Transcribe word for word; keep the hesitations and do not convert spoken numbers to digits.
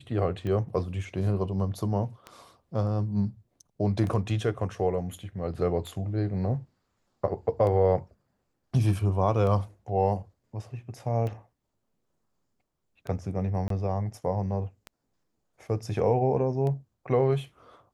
die halt hier. Also die stehen hier gerade in meinem Zimmer. Ähm, und den D J-Controller musste ich mir halt selber zulegen, ne? Aber, aber wie viel war der? Boah, was habe ich bezahlt? Ich kann es dir gar nicht mal mehr sagen. zweihundertvierzig Euro oder so, glaube ich.